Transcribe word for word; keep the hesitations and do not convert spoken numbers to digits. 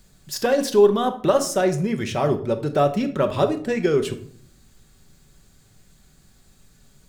Style સ્ટોરમાં plus સાઇઝની વિશાળ ઉપલબ્ધતાથી પ્રભાવિત થઈ ગયો છું.